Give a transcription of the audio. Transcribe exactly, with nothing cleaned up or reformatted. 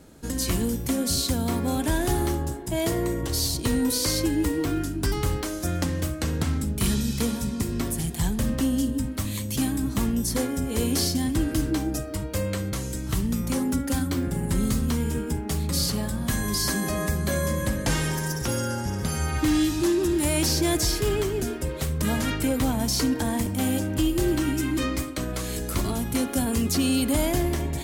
心爱的伊，看着同一个